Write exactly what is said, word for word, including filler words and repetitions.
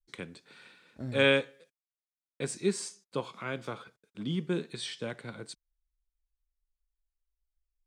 kennt. Mhm. Äh, es ist doch einfach, Liebe ist stärker als